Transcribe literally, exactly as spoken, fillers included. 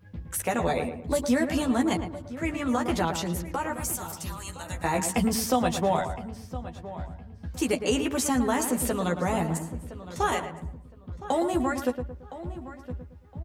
Getaway, like European linen, premium luggage options, buttery soft Italian leather bags, and so much more. fifty to eighty percent less than similar brands. Plus, only works with only works with